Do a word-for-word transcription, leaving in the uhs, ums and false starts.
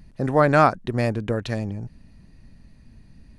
"And why not?" demanded D'Artagnan.